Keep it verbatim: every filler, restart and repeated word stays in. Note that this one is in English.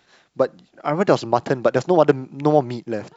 but I remember there was mutton but there's no other no more meat left